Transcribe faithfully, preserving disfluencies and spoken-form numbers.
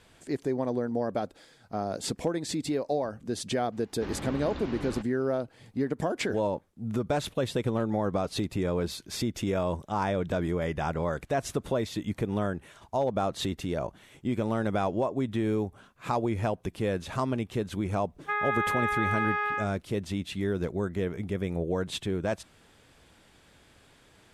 if they want to learn more about uh, supporting C T A or this job that uh, is coming open because of your uh, your departure. Well, the best place they can learn more about C T O is C T O I O W A dot org. That's the place that you can learn all about C T O. You can learn about what we do, how we help the kids, how many kids we help, over twenty-three hundred uh, kids each year that we're give, giving awards to. That's